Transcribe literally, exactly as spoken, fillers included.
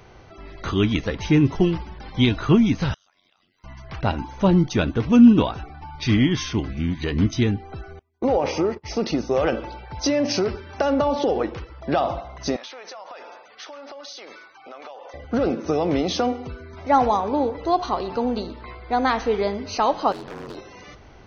可以在天空，也可以在海洋，但翻卷的温暖只属于人间。落实主体责任，坚持担当作为，让简税降费、春风细雨能够润泽民生，让网路多跑一公里，让纳税人少跑一公里。